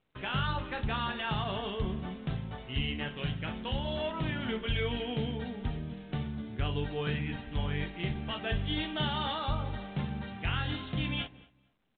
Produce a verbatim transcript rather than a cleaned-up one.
Галка Галя, имя той, которую люблю, голубой весной из-под